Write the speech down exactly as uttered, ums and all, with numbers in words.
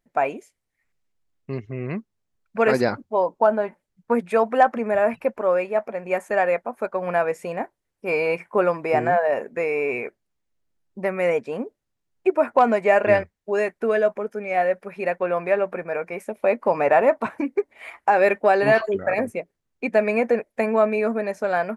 país. Ujú. Por eso, Allá. tipo, cuando, pues yo la primera vez que probé y aprendí a hacer arepa fue con una vecina que es colombiana Sí, de, de, de Medellín. Y pues cuando ya ya. realmente pude, tuve la oportunidad de pues ir a Colombia, lo primero que hice fue comer arepa, a ver cuál era Uf, la claro. diferencia. Y también he te- tengo amigos venezolanos